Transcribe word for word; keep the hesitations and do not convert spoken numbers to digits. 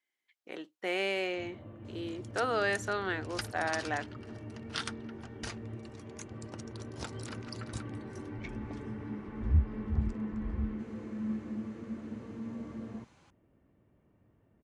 El té y todo eso me gusta, la